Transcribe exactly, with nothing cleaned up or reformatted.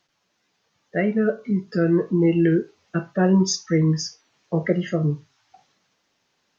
Tyler Hilton naît le à Palm Springs, en Californie.